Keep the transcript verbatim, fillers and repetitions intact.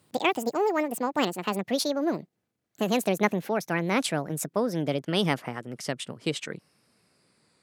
The Earth is the only one of the small planets that has an appreciable moon. And hence there is nothing forced or unnatural in supposing that it may have had an exceptional history.